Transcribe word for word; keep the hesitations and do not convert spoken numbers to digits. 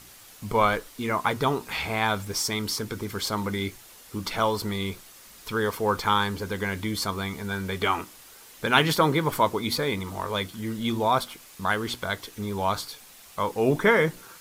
But, you know, I don't have the same sympathy for somebody who tells me three or four times that they're going to do something and then they don't. Then I just don't give a fuck what you say anymore. Like, you, you lost my respect and you lost, oh, okay,